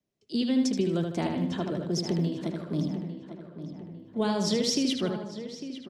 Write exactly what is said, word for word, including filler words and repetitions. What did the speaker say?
Even to be looked at in public was beneath a queen. While Xerxes